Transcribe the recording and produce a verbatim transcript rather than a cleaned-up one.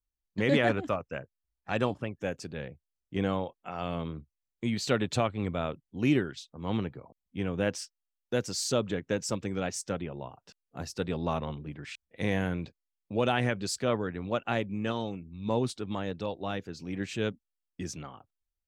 Maybe I would have thought that. I don't think that today. You know, um, you started talking about leaders a moment ago. You know, that's that's a subject. That's something that I study a lot. I study a lot on leadership. And what I have discovered and what I've known most of my adult life as leadership is not.